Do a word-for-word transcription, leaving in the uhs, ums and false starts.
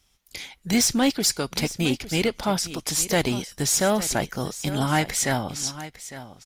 This microscope technique made it possible to study the cell cycle in live cells.